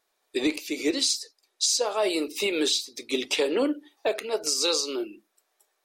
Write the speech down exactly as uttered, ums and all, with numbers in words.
Deg tegrest, ssaɣayen times deg lkanun akken ad ẓiẓnen.